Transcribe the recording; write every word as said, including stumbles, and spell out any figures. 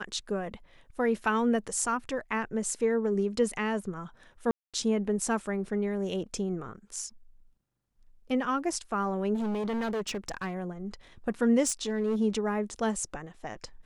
much good, for he found that the softer atmosphere relieved his asthma, from which he had been suffering for nearly eighteen months. In August following, he made another trip to Ireland, but from this journey he derived less benefit,